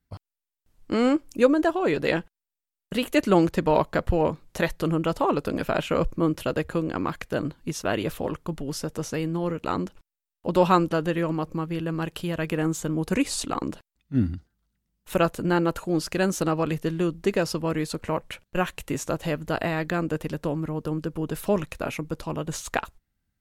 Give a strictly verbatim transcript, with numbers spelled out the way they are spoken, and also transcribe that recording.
Mm, jo, men det har ju det. Riktigt långt tillbaka på trettonhundratalet ungefär så uppmuntrade kungamakten i Sverige folk att bosätta sig i Norrland. Och då handlade det om att man ville markera gränsen mot Ryssland. Mm. För att när nationsgränserna var lite luddiga så var det ju såklart praktiskt att hävda ägande till ett område om det bodde folk där som betalade skatt.